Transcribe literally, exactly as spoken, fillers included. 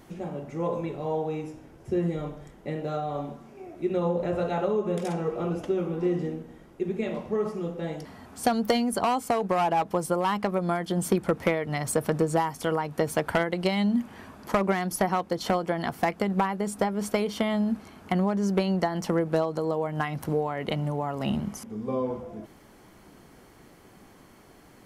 He kind of drove me always to him. And, um, you know, as I got older and kind of understood religion, it became a personal thing. Some things also brought up was the lack of emergency preparedness if a disaster like this occurred again, programs to help the children affected by this devastation, and what is being done to rebuild the lower ninth ward in New Orleans. The love